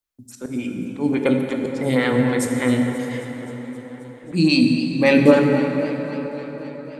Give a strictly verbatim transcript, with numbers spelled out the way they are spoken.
सही। दो विकल्प जो बचे हैं उनमें से हैं बी मेलबर्न,